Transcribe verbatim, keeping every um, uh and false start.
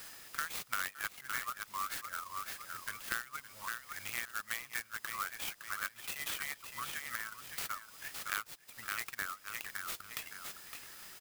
First night after they left Moscow had been fairly warm, and he had remained in the glish when at the tea shop the luggage man himself asked to be taken out and given some tea.